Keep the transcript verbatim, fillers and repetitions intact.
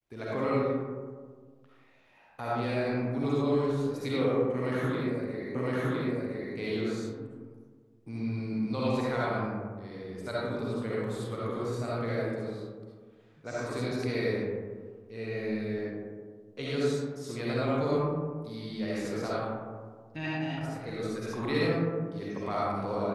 de la colonia. Habían unos novios estilo Romeo y Julieta, que, Romeo y Julieta, que, que ellos mm, no los dejaban eh, estar juntos, pero pues sus cuerpos estaban pegaditos. La cuestión es que eh, ellos subían al balcón y ahí se besaban. Hasta que los descubrieron y el papá mató